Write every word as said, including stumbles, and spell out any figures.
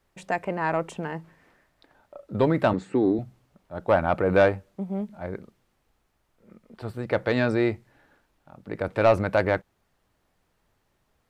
také náročné? Domy tam sú, ako aj na predaj. Uh-huh. Aj, čo sa týka peňazí, napríklad teraz sme tak,